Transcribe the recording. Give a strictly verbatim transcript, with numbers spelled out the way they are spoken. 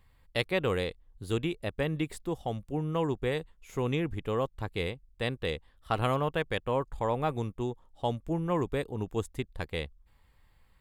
একেদৰে, যদি এপেণ্ডিক্সটো সম্পূৰ্ণৰূপে শ্ৰোণিৰ ভিতৰত থাকে, তেন্তে সাধাৰণতে পেটৰ ঠৰঙা গুণটো সম্পূৰ্ণৰূপে অনুপস্থিত থাকে।